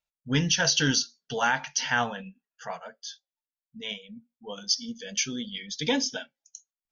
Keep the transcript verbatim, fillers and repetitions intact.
Winchester's Black Talon product name was eventually used against them.